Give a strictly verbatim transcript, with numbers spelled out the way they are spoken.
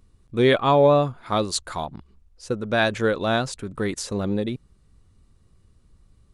"The hour has come," said the Badger at last, with great solemnity.